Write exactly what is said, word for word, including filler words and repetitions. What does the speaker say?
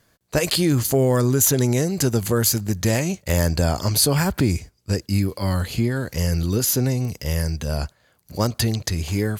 Thank you for listening in to the verse of the day. And uh, I'm so happy that you are here and listening and uh, wanting to hear